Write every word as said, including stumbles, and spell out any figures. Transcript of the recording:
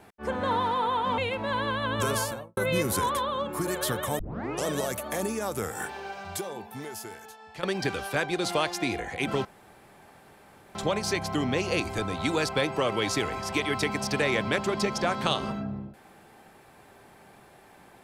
The Sound of Music. Critics are called unlike any other. Don't miss it. Coming to the fabulous Fox Theater, April twenty-sixth through May eighth in the U S Bank Broadway series. Get your tickets today at Metrotix dot com.